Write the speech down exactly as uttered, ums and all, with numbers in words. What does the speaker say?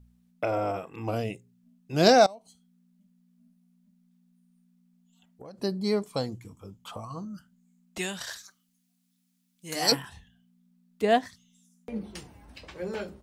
Uh, my now, what did you think of it, Tom? Duh. Yeah. Good? Duh.